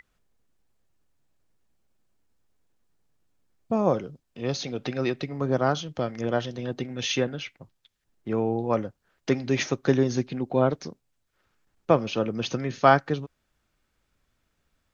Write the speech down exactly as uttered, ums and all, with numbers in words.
Pá, olha, é assim, eu tenho ali, eu tenho uma garagem, pá, a minha garagem tem, tem umas cenas, pá. Eu, olha, tenho dois facalhões aqui no quarto, pá, mas olha, mas também facas,